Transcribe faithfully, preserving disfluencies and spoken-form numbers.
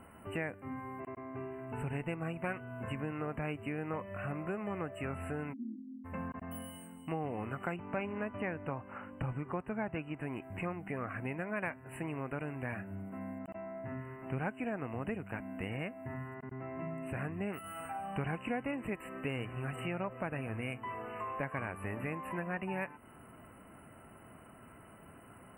ちゃう。それで毎晩自分の体重の半分もの血を吸うん。もうお腹いっぱいになっちゃうと飛ぶことができずにぴょんぴょん跳ねながら巣に戻るんだ。ドラキュラのモデルかって？残念。ドラキュラ伝説って東ヨーロッパだよね。だから全然つながりが